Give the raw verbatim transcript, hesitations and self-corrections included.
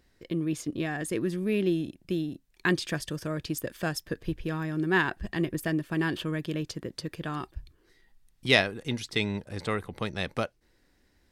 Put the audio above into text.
in recent years. It was really the antitrust authorities that first put P P I on the map, and it was then the financial regulator that took it up. Yeah, interesting historical point there. But